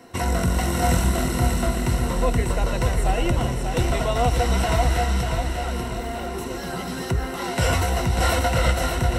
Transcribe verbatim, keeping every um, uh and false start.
Pô, que esse cara tá querendo sair, mano? Sair, vem balançando, balançando.